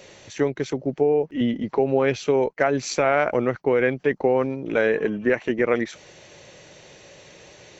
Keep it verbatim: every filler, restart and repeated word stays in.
que se ocupó y, y cómo eso calza o no es coherente con la, el viaje que realizó.